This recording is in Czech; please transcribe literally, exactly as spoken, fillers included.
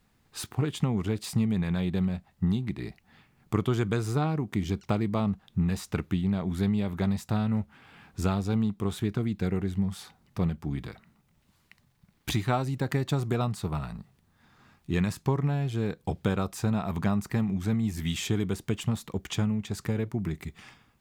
Společnou řeč s nimi nenajdeme nikdy, protože bez záruky, že Taliban nestrpí na území Afghánistánu zázemí pro světový terorismus, to nepůjde. Přichází také čas bilancování. Je nesporné, že operace na afghánském území zvýšily bezpečnost občanů České republiky.